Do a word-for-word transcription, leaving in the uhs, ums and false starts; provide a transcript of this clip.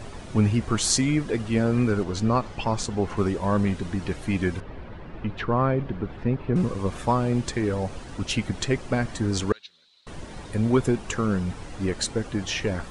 When he perceived again that it was not possible for the army to be defeated, he tried to bethink him of a fine tale which he could take back to his regiment, and with it turn the expected shaft